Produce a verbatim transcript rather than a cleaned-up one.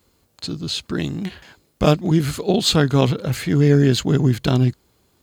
to the spring. But we've also got a few areas where we've done